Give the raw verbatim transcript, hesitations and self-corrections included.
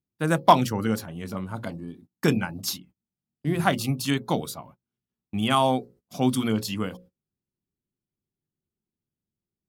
但在棒球这个产业上面，他感觉更难解，因为他已经机会够少了，你要 hold 住那个机会。